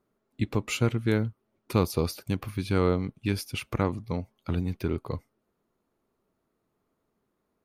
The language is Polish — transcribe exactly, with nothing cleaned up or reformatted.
I po przerwie to, co ostatnio powiedziałem, jest też prawdą, ale nie tylko